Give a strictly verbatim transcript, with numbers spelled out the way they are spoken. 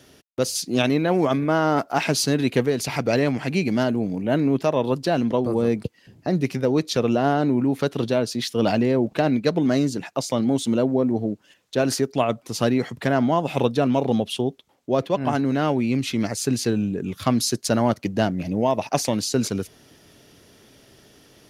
بس يعني نوعا ما احس هنري كافيل سحب عليهم، وحقيقه ما الومه لانه ترى الرجال مروق. عندك ذا ويتشر الان ولو فتره جالس يشتغل عليه، وكان قبل ما ينزل اصلا الموسم الاول وهو جالس يطلع بتصاريح وبكلام واضح الرجال مره مبسوط، واتوقع م. انه ناوي يمشي مع السلسله الخمس ست سنوات قدام. يعني واضح اصلا السلسله